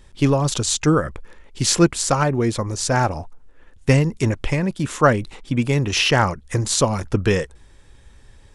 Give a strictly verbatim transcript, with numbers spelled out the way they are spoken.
He lost a stirrup. He slipped sideways on the saddle. Then, in a panicky fright, he began to shout and saw at the bit.